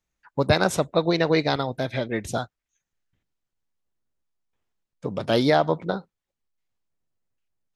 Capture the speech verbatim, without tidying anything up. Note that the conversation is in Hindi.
होता है ना, सबका कोई ना कोई गाना होता है फेवरेट सा। तो बताइए आप अपना।